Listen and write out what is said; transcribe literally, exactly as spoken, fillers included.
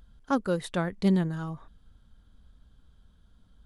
I'll go start dinner now.